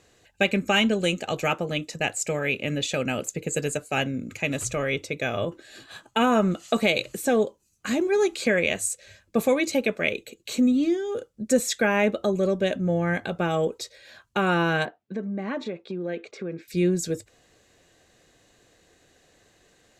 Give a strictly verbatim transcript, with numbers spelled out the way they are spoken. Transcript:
If I can find a link, I'll drop a link to that story in the show notes because it is a fun kind of story to go. Um, okay, so I'm really curious. Before we take a break, can you describe a little bit more about uh, the magic you like to infuse with